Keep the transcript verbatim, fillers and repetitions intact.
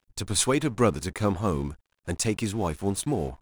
to persuade her brother to come home and take his wife once more.